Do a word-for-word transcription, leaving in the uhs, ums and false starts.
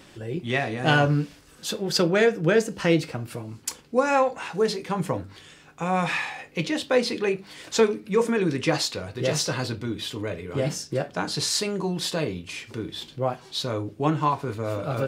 Lee. Yeah, yeah. yeah. Um, so, so where where's the page come from? Well, where's it come from? Uh, it just basically, so you're familiar with the Jester. The yes. Jester has a boost already, right? Yes, yeah. That's a single stage boost. Right. So one half of a, of a,